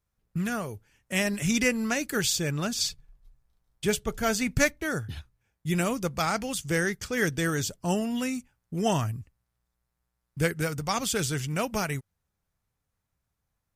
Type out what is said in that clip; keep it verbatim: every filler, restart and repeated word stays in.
No, and he didn't make her sinless just because he picked her. Yeah. You know, the Bible's very clear. There is only one. The, the, the Bible says there's nobody